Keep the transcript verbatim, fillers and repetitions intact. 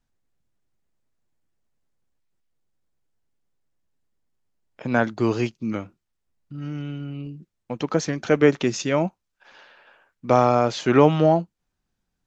Un algorithme. Hmm, En tout cas, c'est une très belle question. Bah, selon moi,